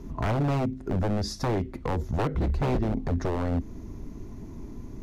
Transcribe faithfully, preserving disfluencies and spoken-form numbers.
I made the mistake of replicating a drawing.